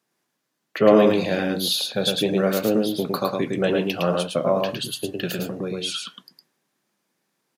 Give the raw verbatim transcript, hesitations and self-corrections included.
Drawing hands has been referenced and copied many times by artists in different ways.